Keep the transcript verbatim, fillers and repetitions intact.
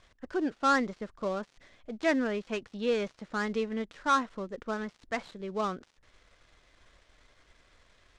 I couldn't find it, of course. It generally takes years to find even a trifle that one especially wants.